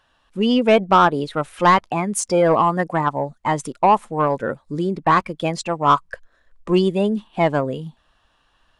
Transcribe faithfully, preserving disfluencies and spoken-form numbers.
Three red bodies were flat and still on the gravel as the off-worlder leaned back against a rock, breathing heavily.